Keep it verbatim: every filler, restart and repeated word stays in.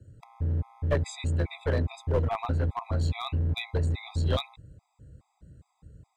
Existen diferentes programas de formación o investigación